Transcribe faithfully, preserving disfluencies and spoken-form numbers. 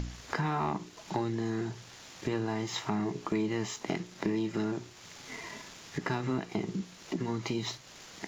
car owner realized far greater that believer recover and motives